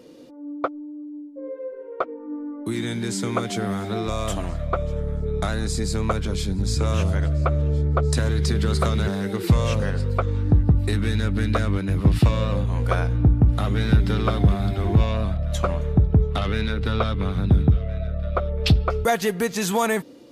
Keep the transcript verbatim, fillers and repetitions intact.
We done did so much around the law. I done seen so much I shouldn't have saw. Tatted teardrops called the heck of fall. It been up and down but never fall. Oh God. I've been at the lock behind the wall. I've been at the lock behind the. Ratchet bitches wanting